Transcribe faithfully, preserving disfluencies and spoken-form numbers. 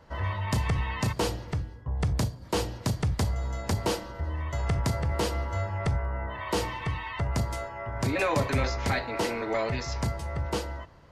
Do you know what the most frightening thing in the world is?